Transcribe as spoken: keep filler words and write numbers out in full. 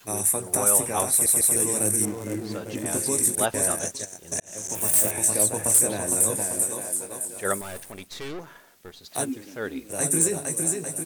uh, fantastica anche l'ora di, di proporti perché è un po' pazzesca, è un po' pazzerella, no? Jeremiah twenty-two, verses ten through thirty. Hai presente? Hai presente?